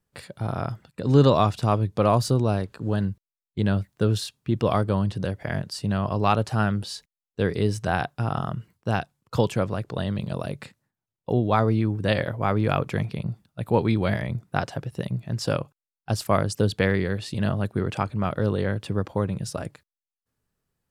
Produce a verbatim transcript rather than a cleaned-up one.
uh, a little off topic, but also like when, you know, those people are going to their parents, you know, a lot of times there is that um, that culture of like blaming or like, oh, why were you there? Why were you out drinking? Like, what were you wearing? That type of thing. And so as far as those barriers, you know, like we were talking about earlier to reporting is like,